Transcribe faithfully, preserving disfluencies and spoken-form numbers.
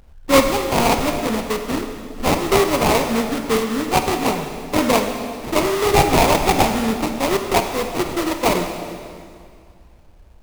প্রধান মারাঠা সেনাপতি খান্ডেরাও মেদিনীতে নিহত হন এবং সৈন্যরা মারাঠা বাহিনীকে পরিত্যাগ করতে শুরু করে।